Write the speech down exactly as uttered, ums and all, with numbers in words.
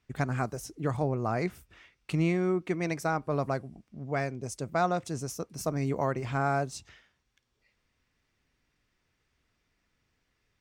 you kind of had this your whole life. Can you give me an example of like when this developed? Is this something you already had?